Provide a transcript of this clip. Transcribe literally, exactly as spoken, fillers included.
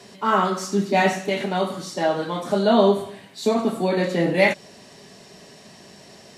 Angst doet juist het tegenovergestelde. Want geloof zorgt ervoor dat je recht